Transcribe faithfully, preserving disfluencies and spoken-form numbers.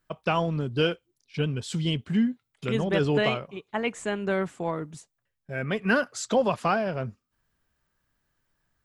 Uptown de, je ne me souviens plus le Chris nom Bertin des auteurs. Et Alexander Forbes. Euh, maintenant, ce qu'on va faire,